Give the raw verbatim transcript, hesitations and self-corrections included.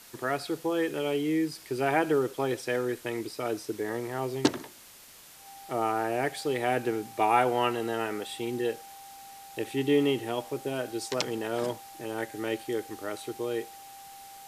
compressor plate that I use, because I had to replace everything besides the bearing housing. Uh, I actually had to buy one and then I machined it. If you do need help with that, just let me know and I can make you a compressor plate.